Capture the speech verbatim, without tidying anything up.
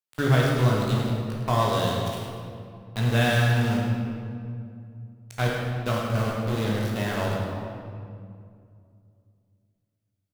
through high school and in college, and then I don't know fully understand all